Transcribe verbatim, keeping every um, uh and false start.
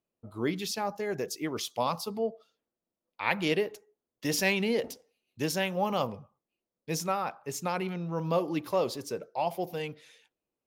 egregious out there that's irresponsible, I get it. This ain't it. This ain't one of them. It's not. It's not even remotely close. It's an awful thing.